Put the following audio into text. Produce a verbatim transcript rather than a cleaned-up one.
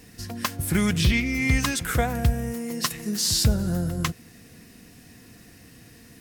through Jesus Christ, his Son.